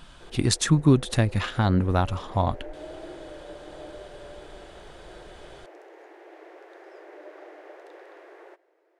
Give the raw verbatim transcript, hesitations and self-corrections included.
He is too good to take a hand without a heart.